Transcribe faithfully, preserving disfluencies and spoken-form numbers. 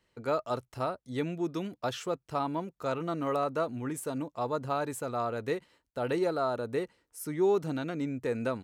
ಗ ಅರ್ಥ ಎಂಬುದುಂ ಅಶ್ವತ್ಥಾಮಂ ಕರ್ಣನೊಳಾದ ಮುಳಿಸನು ಅವಧಾರಿಸಲಾರದೆ ತಡೆಯಲಾರದೆ ಸುಯೋಧನನ ನಿಂತೆಂದಂ